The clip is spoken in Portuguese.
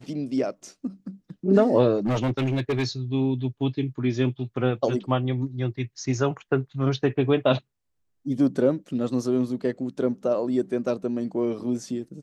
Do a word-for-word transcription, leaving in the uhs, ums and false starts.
de imediato. Não, uh, nós não estamos na cabeça do, do Putin, por exemplo, para, para tomar nenhum, nenhum tipo de decisão, portanto vamos ter que aguentar. E do Trump, nós não sabemos o que é que o Trump está ali a tentar também com a Rússia.